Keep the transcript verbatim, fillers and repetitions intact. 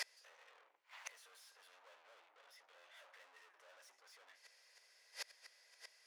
Eso es, eso es bueno, y bueno, siempre aprendes de todas las situaciones.